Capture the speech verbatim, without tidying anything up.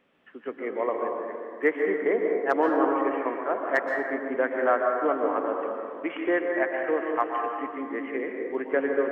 সূচকে বলা হয়েছে। দেশটিতে এমন মানুষের সংখ্যা এক কোটি তিরাশি লাখ চুয়ান্ন হাজার। বিশ্বের একশো সাতষট্টিটি দেশে পরিচালিত